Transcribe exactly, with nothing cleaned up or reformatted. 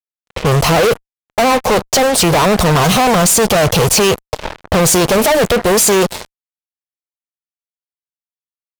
團體，包括真主黨同埋哈馬斯嘅旗幟。同時警方亦都表示，